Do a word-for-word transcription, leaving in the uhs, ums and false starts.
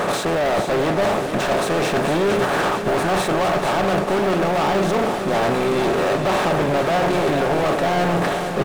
شخصية طيبة وشخصية شرير، وفي نفس الوقت عمل كل اللي هو عايزه، يعني ضحى بالمبادئ اللي هو كان